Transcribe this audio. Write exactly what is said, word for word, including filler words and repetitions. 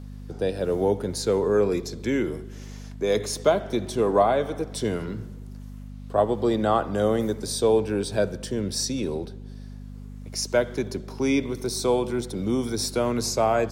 that they had awoken so early to do. They expected to arrive at the tomb, probably not knowing that the soldiers had the tomb sealed, expected to plead with the soldiers to move the stone aside